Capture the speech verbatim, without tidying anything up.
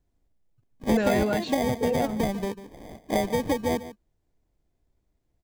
Não, eu acho muito legal.